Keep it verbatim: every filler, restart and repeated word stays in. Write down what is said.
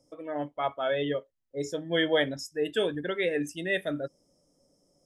no, papá bello, eh, son muy buenos. De hecho, yo creo que el cine de fantasía